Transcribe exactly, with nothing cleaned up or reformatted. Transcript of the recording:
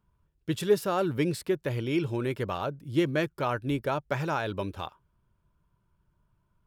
پچھلے سال ونگز کے تحلیل ہونے کے بعد یہ میک کارٹنی کا پہلا البم تھا۔